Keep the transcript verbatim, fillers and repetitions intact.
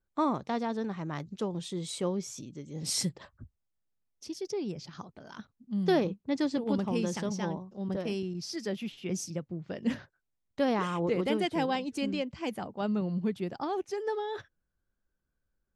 嗯，大家真的还蛮重视休息这件事的。其实这也是好的啦，嗯，对，那就是不同的生活，我们可以试着去学习的部分。对啊，我对，我但在台湾一间店太早关门，嗯、我们会觉得哦，真的吗？